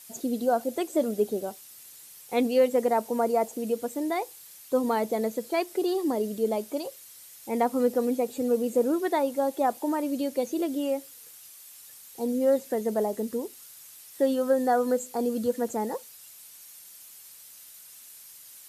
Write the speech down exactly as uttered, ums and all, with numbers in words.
आज की वीडियो आखिर तक ज़रूर देखिएगा। एंड व्यूअर्स, अगर आपको हमारी आज की वीडियो पसंद आए तो हमारा चैनल सब्सक्राइब करिए, हमारी वीडियो लाइक करें एंड आप हमें कमेंट सेक्शन में भी ज़रूर बताइएगा कि आपको हमारी वीडियो कैसी लगी है। And viewers, press the bell icon to so you will never miss any video of my channel.